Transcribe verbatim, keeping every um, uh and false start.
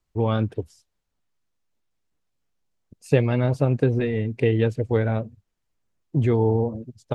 o antes, semanas antes de que ella se fuera, yo